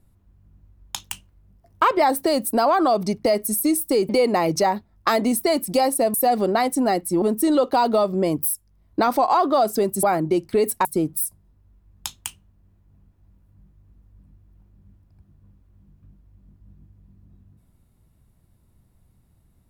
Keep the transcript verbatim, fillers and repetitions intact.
Abia State na one of the thirty-six states dey Naija, and the state get seven nineteen ninety seventeen local governments. Na for August twenty-first they create a state.